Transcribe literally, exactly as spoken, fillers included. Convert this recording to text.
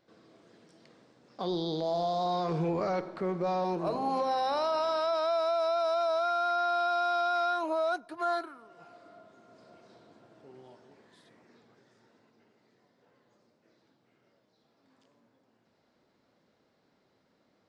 अल्लाहु अकबर, अल्लाहु अकबर।